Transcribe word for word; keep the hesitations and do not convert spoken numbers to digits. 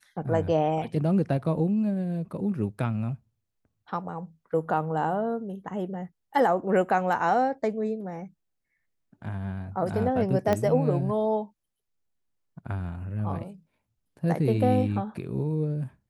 hoặc là À, gà. ở trên đó người ta có uống ờ, có uống rượu cần không? Không ông, rượu cần là ở miền Tây mà, à lộn, rượu cần là ở Tây Nguyên mà. À, Ở trên à đó thì tại tôi người ta sẽ tưởng uống rượu ờ, ngô. à ra Ờ, vậy. Thế tại trên cái thì hả. kiểu